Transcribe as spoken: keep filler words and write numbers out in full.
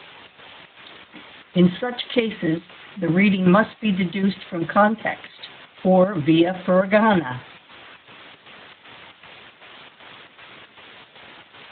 In such cases, the reading must be deduced from context or via furigana.